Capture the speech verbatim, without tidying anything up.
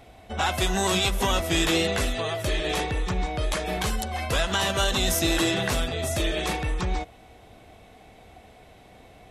Happy movie for free. Where my money city.